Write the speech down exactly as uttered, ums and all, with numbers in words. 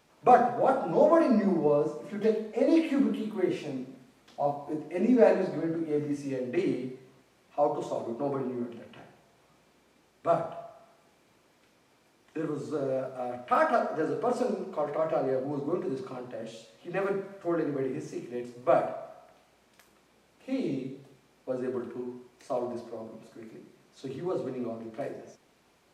But what nobody knew was, if you take any cubic equation of with any values given to A, B, C and D, how to solve it. Nobody knew at that time. But there was a, a Tata, there's a person called Tartaglia who was going to this contest. He never told anybody his secrets, but he was able to solve these problems quickly. So he was winning all the prizes.